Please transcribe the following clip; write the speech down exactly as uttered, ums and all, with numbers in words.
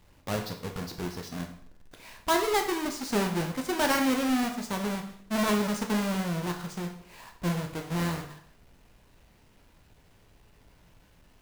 parts of open spaces na. Paano natin masasolve yun? Kasi marami rin yung nasasabi na lumalabas ako ng Manila kasi polluted na.